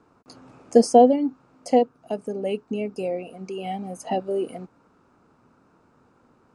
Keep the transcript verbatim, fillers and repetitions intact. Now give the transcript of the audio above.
The southern tip of the lake near Gary, Indiana is heavily inundated.